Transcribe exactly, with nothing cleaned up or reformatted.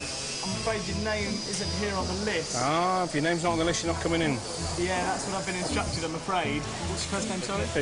I'm afraid your name isn't here on the list. Ah, if your name's not on the list, you're not coming in. Yeah, that's what I've been instructed, I'm afraid. What's your first name, sorry?